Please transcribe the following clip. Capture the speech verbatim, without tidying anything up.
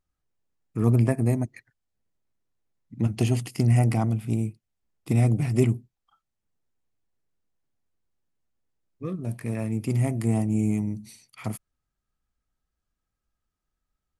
الراجل ده دايما كده. ما انت شفت تين هاج عمل فيه ايه؟ تين هاج بهدله. بقول لك يعني تين هاج يعني حرف.